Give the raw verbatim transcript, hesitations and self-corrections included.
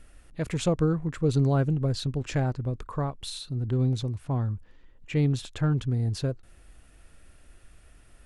After supper, which was enlivened by simple chat about the crops and the doings on the farm, James turned to me and said,